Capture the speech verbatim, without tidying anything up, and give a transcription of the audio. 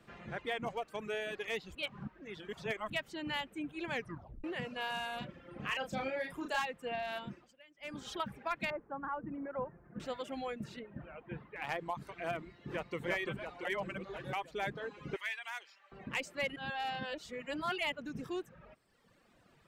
Heb jij nog wat van de, de races? Ja. Die ze zeggen nog? Ik heb ze een uh, tien kilometer doen. En uh, ja, dat zag er weer goed uit. Uh, als Rens eenmaal zijn slag te pakken heeft, dan houdt hij niet meer op. Dus dat was wel mooi om te zien. Ja, dus, ja, hij mag um, ja, tevreden, ja, tevreden met een afsluiter, tevreden naar huis. Hij is tevreden naar uh, Zuiden. Ja, dat doet hij goed.